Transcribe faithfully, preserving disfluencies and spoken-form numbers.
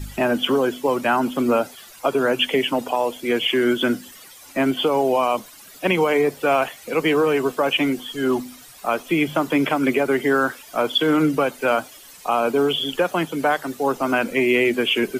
and it's really slowed down some of the other educational policy issues. And and so uh, anyway, it's uh, it'll be really refreshing to uh, see something come together here uh, soon. But uh, uh, there was definitely some back and forth on that A E A this,